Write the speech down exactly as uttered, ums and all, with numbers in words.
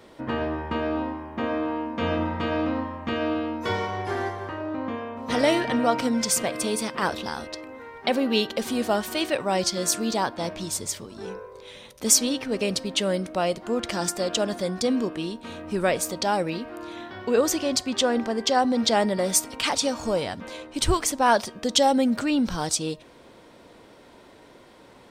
Hello and welcome to Spectator Out Loud. Every week, a few of our favourite writers read out their pieces for you. This week, we're going to be joined by the broadcaster Jonathan Dimbleby, who writes The Diary. We're also going to be joined by the German journalist Katja Hoyer, who talks about the German Green Party.